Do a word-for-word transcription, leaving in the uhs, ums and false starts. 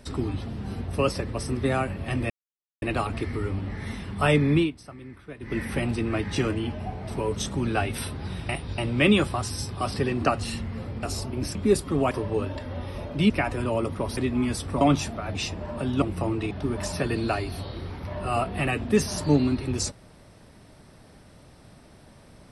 School, first at Vasant Vihar and then at R K Puram. I made some incredible friends in my journey throughout school life, and many of us are still in touch. Us being C P S provider world, deep scattered all across, it gave me a strong foundation, a long foundation to excel in life. Uh, and at this moment in this